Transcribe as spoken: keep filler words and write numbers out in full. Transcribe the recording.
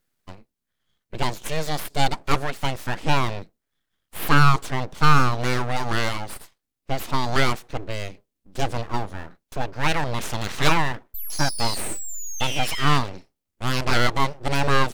Because Jesus did everything for him, Saul through Paul now realized his whole life could be given over to a greater mission, a higher purpose than his own. And uh, the, the name of